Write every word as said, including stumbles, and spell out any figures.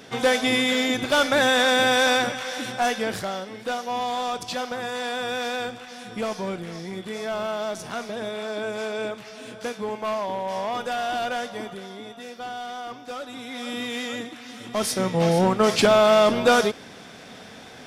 دگید غمه اگه خندقات کمه یا بریدی از همه بگو مادر اگه دیدی غم داری آسمونو کم داری